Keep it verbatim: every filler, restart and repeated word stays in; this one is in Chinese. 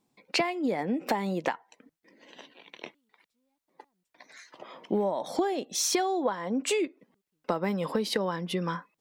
詹岩翻译的。我会修玩具。宝贝，你会修玩具吗？